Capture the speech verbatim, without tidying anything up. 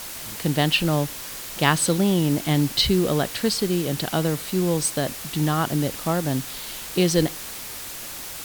conventional gasoline and to electricity and to other fuels that do not emit carbon is an